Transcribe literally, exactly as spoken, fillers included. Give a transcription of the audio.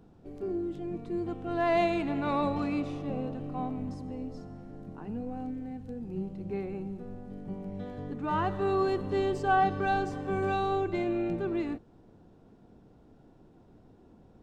To the plain, and though we shared a common space, I know I'll never meet again. The driver with his eyebrows furrowed in the rear